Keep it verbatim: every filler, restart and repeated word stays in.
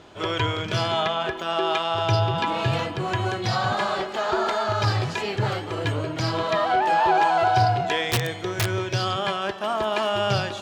Gurunatha Jai Gurunatha Shiv Gurunatha Jai Gurunatha